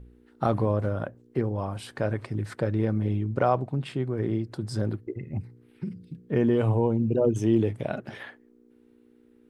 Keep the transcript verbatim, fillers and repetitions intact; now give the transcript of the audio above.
Agora, eu acho, cara, que ele ficaria meio brabo contigo aí, tu dizendo que ele errou em Brasília, cara.